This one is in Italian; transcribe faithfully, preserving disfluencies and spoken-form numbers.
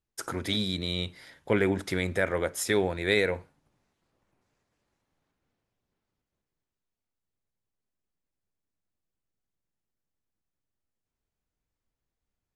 scrutini, con le ultime interrogazioni, vero?